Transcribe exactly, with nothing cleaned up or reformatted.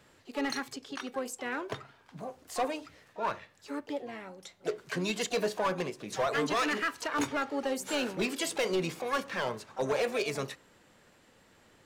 You're going to have to keep your voice down. What? Sorry? Why? You're a bit loud. Look, can you just give us five minutes, please? Right, and you're right going to have to unplug all those things. We've just spent nearly five pounds or whatever it is on... T